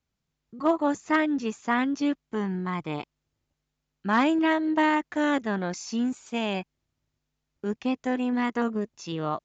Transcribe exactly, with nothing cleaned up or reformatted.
ごごさんじさんじゅっぷんまでマイナンバーカードの申請受取窓口を